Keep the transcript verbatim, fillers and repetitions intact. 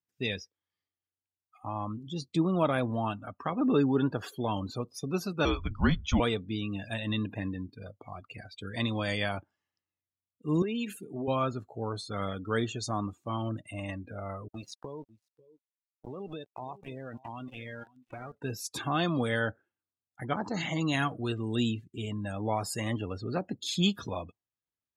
this. Um, just doing what I want, I probably wouldn't have flown. So, so this is the, the great joy of being a, an independent uh, podcaster. Anyway, uh, Leaf was, of course, uh, gracious on the phone, and uh, we spoke, we spoke a little bit off air and on air about this time where I got to hang out with Leaf in uh, Los Angeles. It was at the Key Club.